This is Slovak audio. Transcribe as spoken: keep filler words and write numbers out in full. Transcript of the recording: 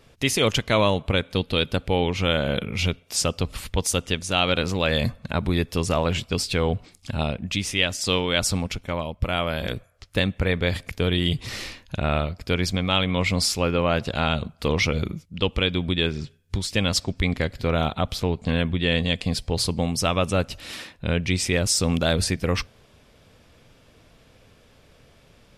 Ty si očakával pred touto etapou, že, že sa to v podstate v závere zleje a bude to záležitosťou gé cé jazdcov. Ja som očakával práve ten priebeh, ktorý, ktorý sme mali možnosť sledovať a to, že dopredu bude pustená skupinka, ktorá absolútne nebude nejakým spôsobom zavadzať gé cé jazdcom, dajú si trošku